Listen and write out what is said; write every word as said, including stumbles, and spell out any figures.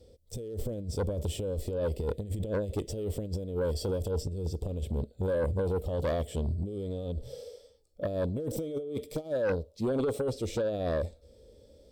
Tell your friends about the show if you like it. And if you don't like it, tell your friends anyway, so they have to listen to it as a punishment. There, there's our call to action. Moving on. Uh, nerd thing of the week, Kyle. Do you want to go first or shall I?